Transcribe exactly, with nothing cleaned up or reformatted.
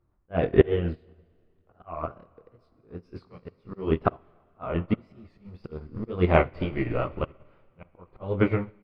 that is, uh, it's, it's, it's, it's really tough. Uh, D C seems to really have T V, though, like network television.